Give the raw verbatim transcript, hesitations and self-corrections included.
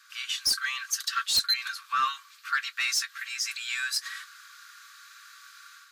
navigation screen. It's a touch screen as well. Pretty basic, pretty easy to use.